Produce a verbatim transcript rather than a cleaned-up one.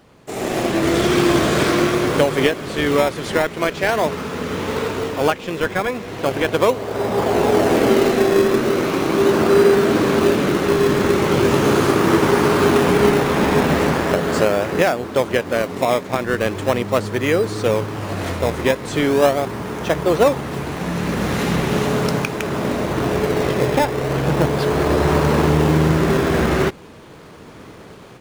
Don't forget to uh, subscribe to my channel. Elections are coming. Don't forget to vote. But, uh, yeah, don't forget the five hundred twenty plus videos, so don't forget to uh, check those out. Cat.